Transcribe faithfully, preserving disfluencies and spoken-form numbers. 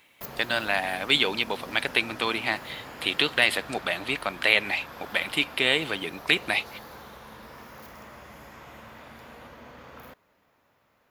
Cho nên là ví dụ như bộ phận marketing bên tôi đi ha, thì trước đây sẽ có một bạn viết content này, một bạn thiết kế và dựng clip này,